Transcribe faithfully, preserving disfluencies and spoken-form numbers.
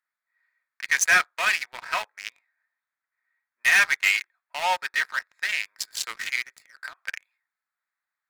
because that buddy will help me navigate all the different things associated to your company.